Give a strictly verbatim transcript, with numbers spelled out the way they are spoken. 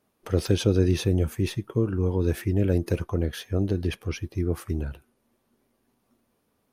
Proceso de diseño físico luego define la interconexión del dispositivo final.